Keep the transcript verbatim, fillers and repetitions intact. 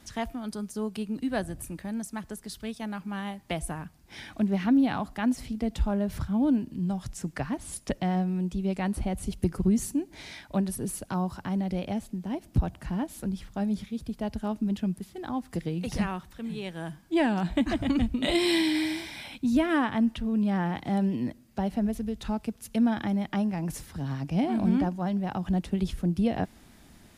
treffen und uns so gegenüber sitzen können. Das macht das Gespräch ja nochmal besser. Und wir haben hier auch ganz viele tolle Frauen noch zu Gast, ähm, die wir ganz herzlich begrüßen. Und es ist auch einer der ersten Live-Podcasts und ich freue mich richtig darauf und bin schon ein bisschen aufgeregt. Ich auch, Premiere. Ja. Ja, Antonia, ähm, bei Femvisible Talk gibt es immer eine Eingangsfrage mhm. und da wollen wir auch natürlich von dir